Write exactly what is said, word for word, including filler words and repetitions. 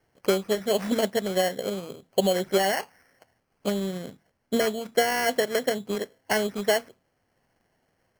que es eso, maternidad eh, como deseada. Eh, me gusta hacerle sentir a mis hijas